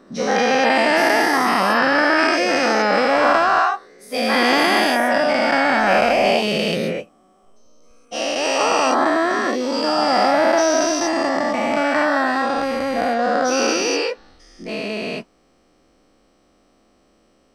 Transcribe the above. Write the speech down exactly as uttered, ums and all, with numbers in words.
जो